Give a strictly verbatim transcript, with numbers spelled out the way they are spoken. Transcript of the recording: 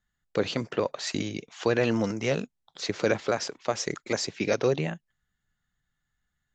Por ejemplo, si fuera el mundial, si fuera flas- fase clasificatoria,